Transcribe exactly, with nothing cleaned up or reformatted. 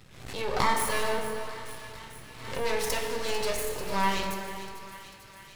You also, there's definitely just light